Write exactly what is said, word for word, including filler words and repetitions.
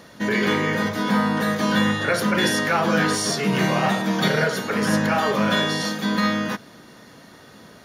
Ты расплескалась, синева, расплескалась.